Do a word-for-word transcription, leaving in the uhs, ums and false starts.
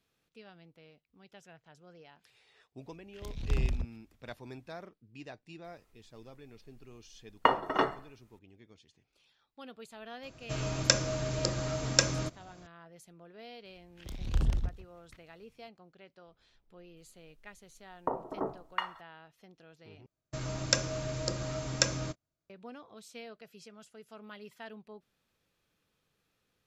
Efectivamente. Moitas grazas, bo día. Un convenio eh, para fomentar vida activa e saudable nos centros educativos. Contanos un poquinho, que consiste? Bueno, pois a verdade é que estaban a desenvolver en centros educativos de Galicia, en concreto, pois eh, case xan ciento corenta centros de... Uh-huh. eh, bueno, hoxe o que fixemos foi formalizar un pouco